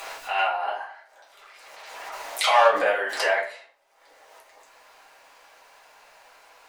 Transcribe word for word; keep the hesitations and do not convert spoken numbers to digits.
uh, are a better deck.